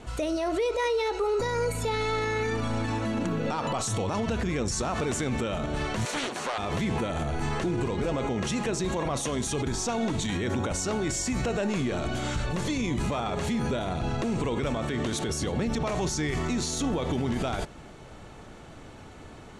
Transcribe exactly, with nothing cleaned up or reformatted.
Tenham vida em abundância. A Pastoral da Criança apresenta Viva a Vida, um programa com dicas e informações sobre saúde, educação e cidadania. Viva a Vida, um programa feito especialmente para você e sua comunidade.